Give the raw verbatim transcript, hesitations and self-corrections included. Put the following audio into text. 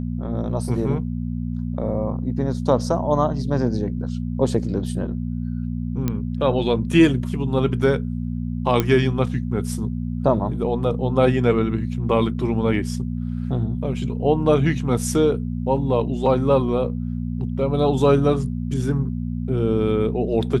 e, nasıl Hı hı. diyelim e, ipini tutarsa ona hizmet edecekler. O şekilde düşünelim. Hmm, tamam o zaman diyelim ki bunları bir de Harbi Yayınlar hükmetsin. Bir de Tamam. onlar onlar yine böyle bir hükümdarlık durumuna geçsin. Hı hı. Tamam şimdi onlar hükmetse valla uzaylılarla muhtemelen uzaylılar bizim e, o orta